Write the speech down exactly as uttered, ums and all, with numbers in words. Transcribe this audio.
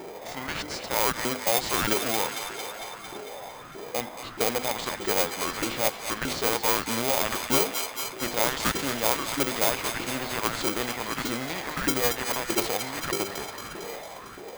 für nichts tragen, außer in der Uhr. Und damit habe ich es abgehalten. Ich habe für mich selber nur eine Uhr, die trage ich seit vielen Jahren, ist mir gleich, ob ich liebe sie oder nicht, und ich habe sie nie gelernt, ich habe das auch nie gelernt.